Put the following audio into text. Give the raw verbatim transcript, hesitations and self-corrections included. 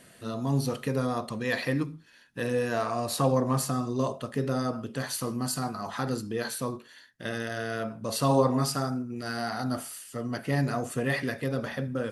آه، منظر كده طبيعي حلو. آه، اصور مثلا لقطة كده بتحصل مثلا او حدث بيحصل. آه، بصور مثلا، آه، انا في مكان او في رحلة كده بحب